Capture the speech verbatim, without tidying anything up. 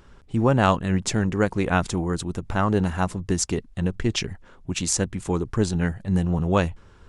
He went out and returned directly afterwards with a pound and a half of biscuit and a pitcher, which he set before the prisoner, and then went away.